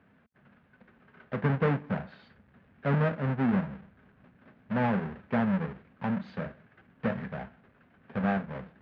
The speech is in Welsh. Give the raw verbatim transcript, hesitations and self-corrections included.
Y gymdeithas, yma yn ddion, nawr, ganrif, amser, dechrau, cyfarfod.